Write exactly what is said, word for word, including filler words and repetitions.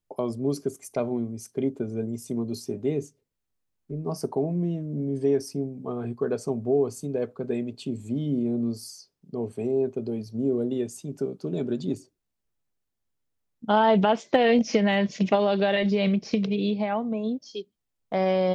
com as músicas que estavam escritas ali em cima dos C Ds. E, nossa, como me, me veio, assim, uma recordação boa, assim, da época da M T V, anos noventa dois mil ali, assim, tu, tu lembra disso? Ai, bastante, né? Você falou agora de M T V, realmente.